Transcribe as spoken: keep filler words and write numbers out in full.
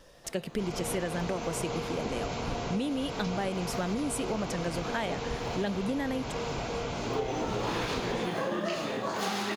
Katika kipindi cha Sera za Ndoa kwa siku hii ya leo, mimi ambaye ni msimamizi wa matangazo haya, langu jina naitwa